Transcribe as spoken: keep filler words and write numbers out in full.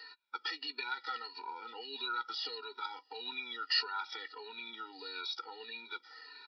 a piggyback on a, an older episode about owning your traffic, owning your list, owning the